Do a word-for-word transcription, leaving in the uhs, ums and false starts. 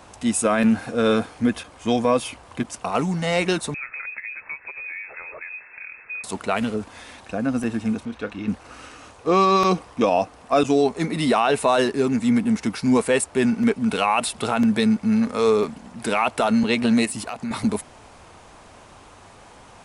Design äh, mit sowas. Gibt es Alunägel zum so kleinere, kleinere Sächelchen, das müsste ja gehen. Äh, ja, also im Idealfall irgendwie mit einem Stück Schnur festbinden, mit einem Draht dran binden, äh, Draht dann regelmäßig abmachen.